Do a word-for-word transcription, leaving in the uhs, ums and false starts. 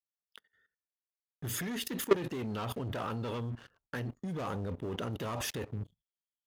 Befürchtet wurde demnach unter anderem ein Überangebot an Grabstätten.